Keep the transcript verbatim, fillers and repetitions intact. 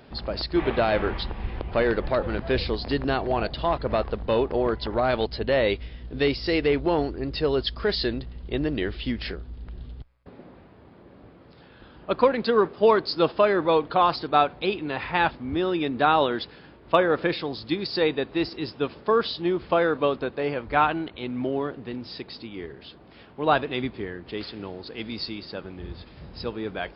by scuba divers. Fire department officials did not want to talk about the boat or its arrival today. They say they won't until it's christened in the near future. According to reports, the fireboat cost about eight and a half million dollars. Fire officials do say that this is the first new fireboat that they have gotten in more than sixty years. We're live at Navy Pier. Jason Knowles, A B C seven News. Sylvia, back.